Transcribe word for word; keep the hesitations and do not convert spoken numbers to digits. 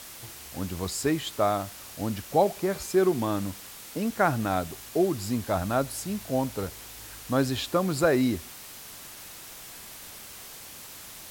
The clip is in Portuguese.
onde você está, onde qualquer ser humano, encarnado ou desencarnado, se encontra. Nós estamos aí.